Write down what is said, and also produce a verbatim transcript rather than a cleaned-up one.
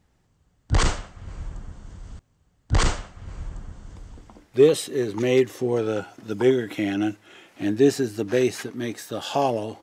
This is made for the, the bigger cannon, and this is the base that makes the hollow